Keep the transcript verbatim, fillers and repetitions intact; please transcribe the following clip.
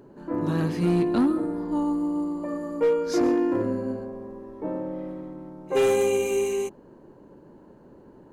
La vie en rose.